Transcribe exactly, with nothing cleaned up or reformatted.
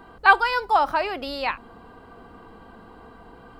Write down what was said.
เราก็ยังโกรธเขาอยู่ดีอะ